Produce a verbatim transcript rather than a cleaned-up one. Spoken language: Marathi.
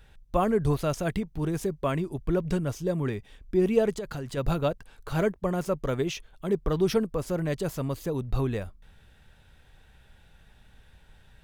पाणढोसासाठी पुरेसे पाणी उपलब्ध नसल्यामुळे पेरियारच्या खालच्या भागात खारटपणाचा प्रवेश आणि प्रदूषण पसरण्याच्या समस्या उद्भवल्या.